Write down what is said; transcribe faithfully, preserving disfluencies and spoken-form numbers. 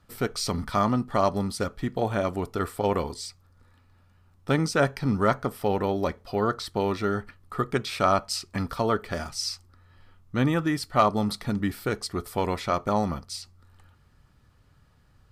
fix some common problems that people have with their photos. Things that can wreck a photo like poor exposure, crooked shots, and color casts. Many of these problems can be fixed with Photoshop Elements.